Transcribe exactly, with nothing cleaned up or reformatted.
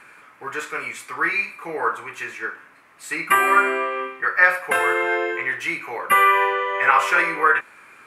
we're just going to use three chords, which is your C chord, your F chord, and your G chord. And I'll show you where to